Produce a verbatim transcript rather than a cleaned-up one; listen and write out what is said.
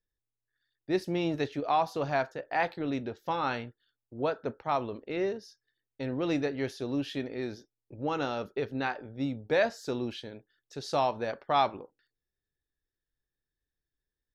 This means that you also have to accurately define what the problem is, and really that your solution is one of, if not the best solution to solve that problem.